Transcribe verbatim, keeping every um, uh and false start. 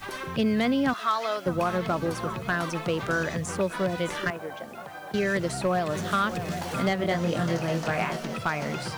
In many a hollow, the water bubbles with clouds of vapor and sulfuretted hydrogen. Here, the soil is hot and evidently underlaid by active fires.